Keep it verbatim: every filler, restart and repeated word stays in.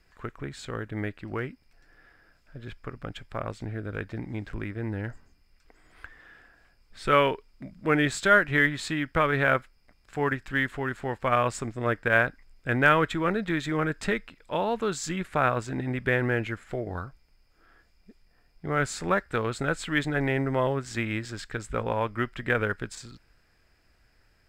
quickly. Sorry to make you wait. I just put a bunch of files in here that I didn't mean to leave in there. So when you start here, you see you probably have forty-three, forty-four files, something like that. And now what you want to do is you want to take all those Z files in Indie Band Manager four. You want to select those, and that's the reason I named them all with Z's, is because they'll all group together if it's